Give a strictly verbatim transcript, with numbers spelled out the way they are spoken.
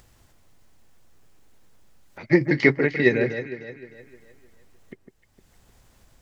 ¿Qué prefieres?